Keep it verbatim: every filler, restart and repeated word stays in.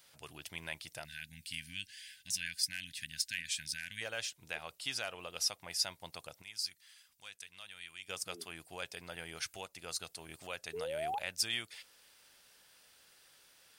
borult mindenki Ten-Hagen kívül az Ajaxnál, úgyhogy ez teljesen zárójeles, de ha kizárólag a szakmai szempontokat nézzük, volt egy nagyon jó igazgatójuk, volt egy nagyon jó sportigazgatójuk, volt egy nagyon jó edzőjük.